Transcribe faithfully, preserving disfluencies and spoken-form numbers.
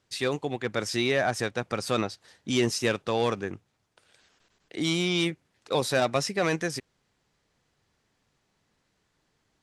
misión como que persigue a ciertas personas y en cierto orden. Y, o sea, básicamente sí,